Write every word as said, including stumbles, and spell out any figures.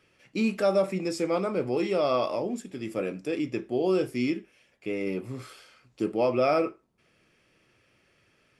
Y cada fin de semana me voy a, a un sitio diferente y te puedo decir que uf, te puedo hablar